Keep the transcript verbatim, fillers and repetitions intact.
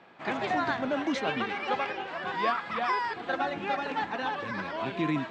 untuk menembus lagi. Ya, ya, terbalik, terbalik. Ada. Melewati